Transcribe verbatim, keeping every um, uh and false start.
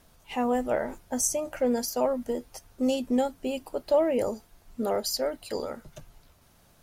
However, a synchronous orbit need not be equatorial, nor circular.